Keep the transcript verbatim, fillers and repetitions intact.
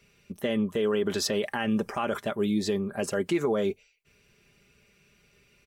then they were able to say, and the product that we're using as our giveaway